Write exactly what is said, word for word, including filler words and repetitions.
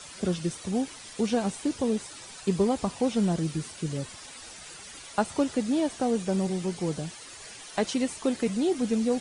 к Рождеству уже осыпалась и была похожа на рыбий скелет. А сколько дней осталось до Нового года? А через сколько дней будем елку